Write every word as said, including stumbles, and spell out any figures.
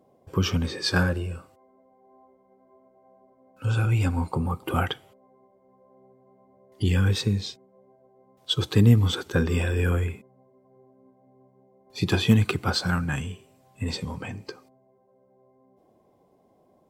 apoyo necesario. No sabíamos cómo actuar. Y a veces sostenemos hasta el día de hoy situaciones que pasaron ahí, en ese momento.